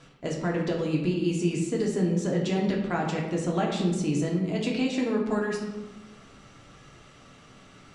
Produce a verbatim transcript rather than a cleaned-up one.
As part of W B E Z's Citizens Agenda project this election season, education reporters